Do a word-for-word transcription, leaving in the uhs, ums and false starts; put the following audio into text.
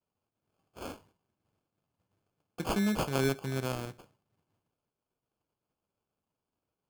Почему человек умирает?